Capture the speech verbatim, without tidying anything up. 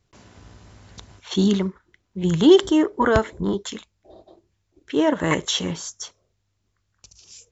фильм великий уравнитель первая часть